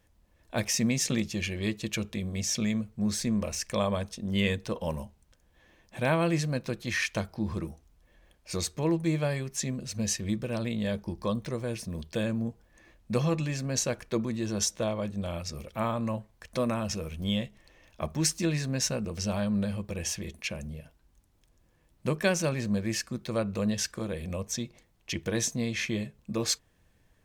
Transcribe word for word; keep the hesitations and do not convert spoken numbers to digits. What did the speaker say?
Ak si myslíte, že viete, čo tým myslím, musím vás sklamať, nie je to ono. Hrávali sme totiž takú hru. So spolubývajúcim sme si vybrali nejakú kontroverznú tému, dohodli sme sa, kto bude zastávať názor áno, kto názor nie a pustili sme sa do vzájomného presviedčania. Dokázali sme diskutovať do neskorej noci, či presnejšie do